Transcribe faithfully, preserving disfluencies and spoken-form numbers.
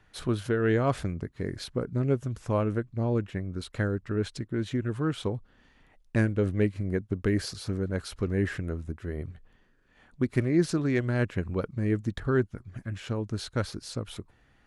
This was very often the case, but none of them thought of acknowledging this characteristic as universal and of making it the basis of an explanation of the dream. We can easily imagine what may have deterred them, and shall discuss it subsequently.